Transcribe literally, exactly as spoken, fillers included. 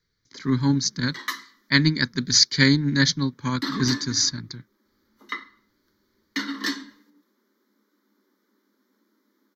through Homestead, ending at the Biscayne National Park Visitors Center.